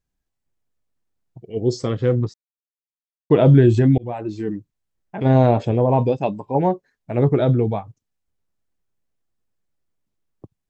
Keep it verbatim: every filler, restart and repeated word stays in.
بص انا شايف بس باكل قبل الجيم وبعد الجيم. انا عشان انا بلعب دلوقتي على الضخامه، انا باكل قبل وبعد.